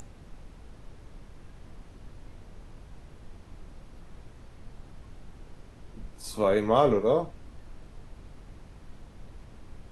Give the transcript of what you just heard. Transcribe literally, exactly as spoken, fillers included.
Zweimal, oder?